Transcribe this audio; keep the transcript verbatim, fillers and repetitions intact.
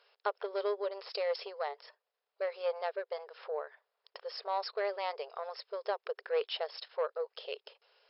Up the little wooden stairs he went, where he had never been before, to the small square landing almost filled up with the great chest for oat cake.